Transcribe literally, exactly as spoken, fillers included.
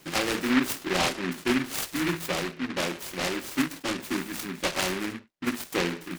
Allerdings lagen fünf Spielzeiten bei zwei Südfranzösischen Vereinen mit deutlich